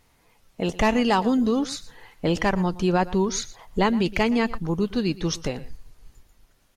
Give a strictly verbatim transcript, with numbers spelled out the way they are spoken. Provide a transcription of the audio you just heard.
Elkarri lagunduz, elkar motibatuz, lan bikainak burutu dituzte.